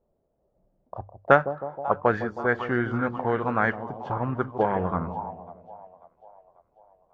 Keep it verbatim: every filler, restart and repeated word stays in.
Катта оппозициячы өзүнө коюлган айыпты чагым деп баалаган.